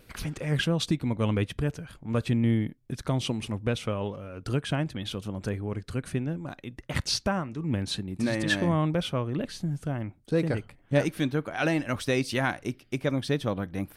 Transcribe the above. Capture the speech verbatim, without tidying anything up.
Ik vind het ergens wel stiekem ook wel een beetje prettig. Omdat je nu... Het kan soms nog best wel uh, druk zijn. Tenminste, wat we dan tegenwoordig druk vinden. Maar echt staan doen mensen niet. Dus nee, het is nee. gewoon best wel relaxed in de trein. Zeker. Ik. Ja, ik vind het ook... Alleen nog steeds... Ja, ik, ik heb nog steeds wel dat ik denk...